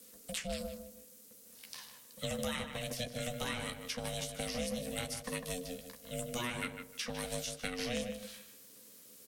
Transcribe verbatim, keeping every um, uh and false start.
Любая любая человеческая жизнь является трагедией. Любая человеческая жизнь